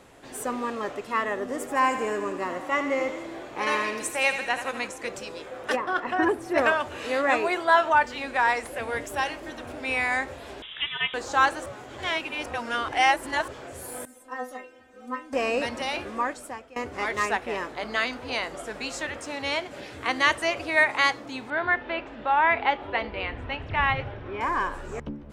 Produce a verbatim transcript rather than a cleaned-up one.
Someone let the cat out of this bag, the other one got offended. And I don't mean to say it, but that's what makes good T V. Yeah, that's true. So, you're right. And we love watching you guys, so we're excited for the premiere. But Shaw's negatives don't know as nothing. Uh, sorry, Monday, Monday, March second at nine p m At nine p m So be sure to tune in. And that's it here at the Rumor Fix Bar at Sundance. Thanks, guys. Yeah.